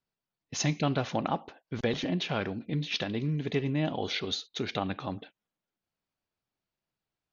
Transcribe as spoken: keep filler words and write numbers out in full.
Es hängt dann davon ab, welche Entscheidung im Ständigen Veterinärausschuss zustande kommt.